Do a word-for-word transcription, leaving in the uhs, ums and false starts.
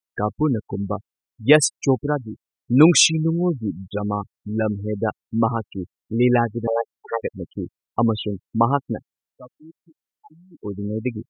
ꯀꯥꯄꯨꯔꯅ ꯀꯨꯝꯕ ꯌꯁ ꯆꯣꯄ꯭ꯔꯥꯒꯤ ꯅꯨꯡꯁꯤ ꯅꯨꯡꯉꯣꯜꯒꯤ ꯗ꯭ꯔꯃꯥ ꯂꯝꯍꯦꯗ ꯃꯍꯥꯛꯀꯤ ꯂꯤꯂꯥꯒꯤꯗꯃꯛ ꯊꯥꯒꯠꯅꯈꯤ ꯑꯃꯁꯨꯡ ꯃꯍꯥꯛꯅ ꯀꯥꯄꯨꯔꯒꯤ ꯑꯉꯥꯡ ꯑꯣꯏꯔꯤꯉꯩꯗꯒꯤ